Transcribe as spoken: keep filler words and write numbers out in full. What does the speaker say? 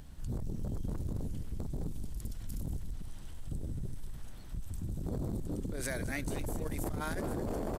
What is that, a nineteen forty-five?